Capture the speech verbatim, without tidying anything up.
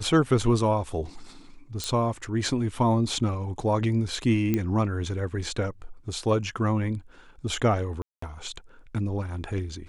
The surface was awful, the soft, recently fallen snow clogging the ski and runners at every step, the sludge groaning, the sky overcast, and the land hazy.